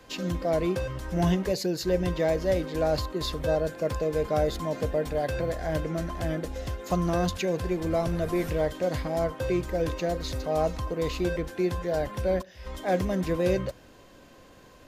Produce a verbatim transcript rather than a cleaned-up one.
इंकारी मुहिम के सिलसिले में जायज़ा इजलास की सदारत करते हुए कहा। इस मौके पर director Edmund and फन्नास Chaudhary, Ghulam Nabi director horticulture, Saad Qureshi deputy director Edmund, Javed